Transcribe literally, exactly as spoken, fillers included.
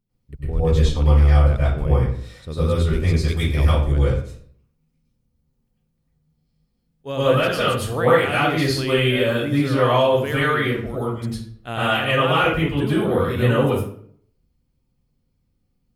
or just money out at that point. So those are things that we can help you with. Well, that sounds great. Obviously, uh, these are all very important, uh, and a lot of people do worry, you know, with